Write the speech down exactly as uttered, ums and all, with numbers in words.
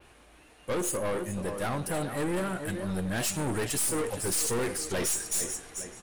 Both are in the downtown area and on the National Register of Historic Places.